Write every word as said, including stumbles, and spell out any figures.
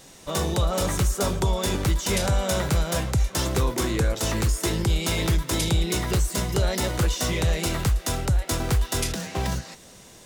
За собой печаль, чтобы ярче, сильнее любили. До свидания, прощай.